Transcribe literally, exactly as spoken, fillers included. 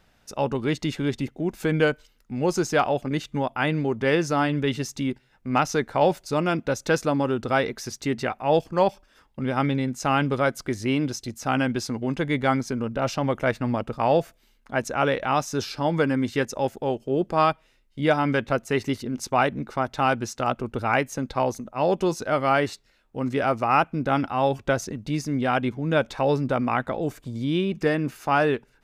das Auto richtig, richtig gut finde, muss es ja auch nicht nur ein Modell sein, welches die Masse kauft, sondern das Tesla Model drei existiert ja auch noch. Und wir haben in den Zahlen bereits gesehen, dass die Zahlen ein bisschen runtergegangen sind. Und da schauen wir gleich nochmal drauf. Als allererstes schauen wir nämlich jetzt auf Europa. Hier haben wir tatsächlich im zweiten Quartal bis dato dreizehntausend Autos erreicht. Und wir erwarten dann auch, dass in diesem Jahr die hunderttausender Marke auf jeden Fall